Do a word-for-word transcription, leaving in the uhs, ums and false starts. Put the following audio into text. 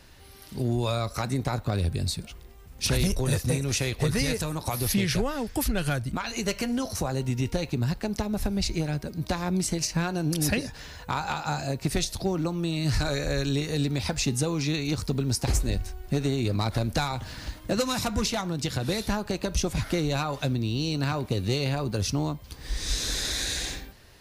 وقاعدين تعركوا عليها بيان سور. شيء يقول اثنين وشيء يقول ثلاثة ونقعدوا في جوان وقفنا غادي. مع إذا كان نوقفوا على دي ديتاي كما هكا نتاع ما فماش إرادة نتاع ما يسهلش هانا. صحيح. كيفاش تقول لأمي اللي, اللي ما يحبش يتزوج يخطب المستحسنات، هذه هي معناتها نتاع هذو ما يحبوش يعملوا انتخابات هاو كيكبشوا في حكاية هاو أمنيين هاو كذا هاو درا شنو.